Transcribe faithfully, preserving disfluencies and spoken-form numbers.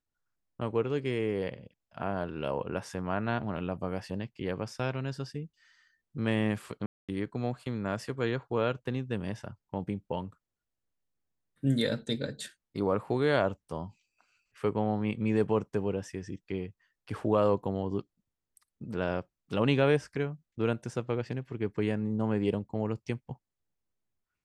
Me acuerdo que a la, la semana, bueno, las vacaciones que ya pasaron, eso sí, me fui me inscribí como a un gimnasio para ir a jugar tenis de mesa, como ping pong. Ya te cacho. Igual jugué harto. Fue como mi, mi deporte, por así decir, que, que he jugado como du- la, la única vez, creo, durante esas vacaciones, porque pues ya no me dieron como los tiempos.